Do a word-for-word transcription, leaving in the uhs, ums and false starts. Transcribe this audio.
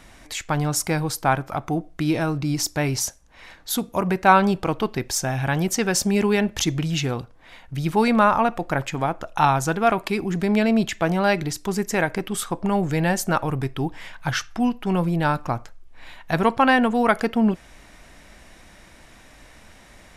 španělského startupu P L D Space. Suborbitální prototyp se hranici vesmíru jen přiblížil. Vývoj má ale pokračovat a za dva roky už by měli mít Španělé k dispozici raketu schopnou vynést na orbitu až půltunový náklad. Evropané novou raketu